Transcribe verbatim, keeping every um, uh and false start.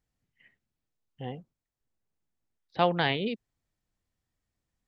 Đấy. Sau này